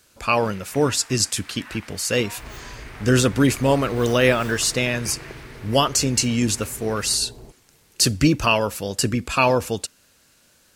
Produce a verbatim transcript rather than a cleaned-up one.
power in the Force is to keep people safe. There's a brief moment where Leia understands wanting to use the Force to be powerful, to be powerful.